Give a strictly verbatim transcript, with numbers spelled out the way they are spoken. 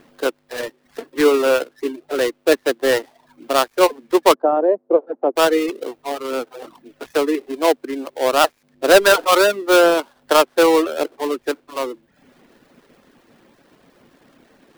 către sediul filialei P S D Brașov, după care protestatarii vor sălui din nou prin oraș, rememorând traseul revoluționarilor.